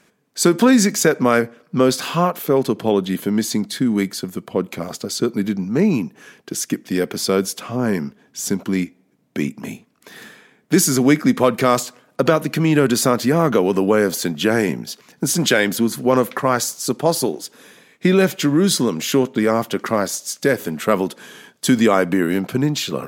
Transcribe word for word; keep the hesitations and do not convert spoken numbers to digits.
So please accept my most heartfelt apology for missing two weeks of the podcast. I certainly didn't mean to skip the episodes. Time simply beat me. This is a weekly podcast about the Camino de Santiago, or the Way of Saint James. And Saint James was one of Christ's apostles. He left Jerusalem shortly after Christ's death and travelled to the Iberian Peninsula.